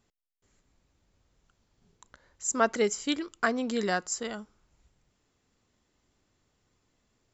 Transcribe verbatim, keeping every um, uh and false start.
смотреть фильм аннигиляция